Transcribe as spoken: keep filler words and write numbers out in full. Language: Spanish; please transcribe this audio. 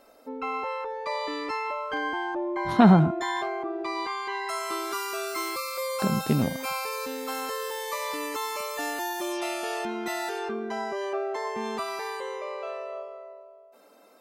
Continúa.